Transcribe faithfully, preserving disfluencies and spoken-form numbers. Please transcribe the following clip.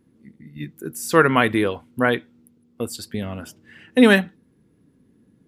it's sort of my deal, right? Let's just be honest. Anyway,